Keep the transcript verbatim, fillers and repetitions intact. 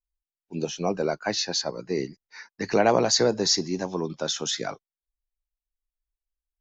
fundacional de la Caixa Sabadell, declarava la seva decidida voluntat social.